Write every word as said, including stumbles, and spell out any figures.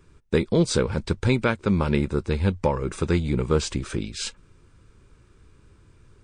They also had to pay back the money that they had borrowed for their university fees.